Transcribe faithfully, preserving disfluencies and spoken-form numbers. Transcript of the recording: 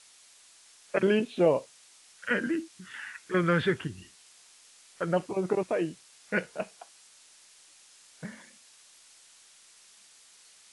Liscio. Li- non siya kini. Na-upload ko sa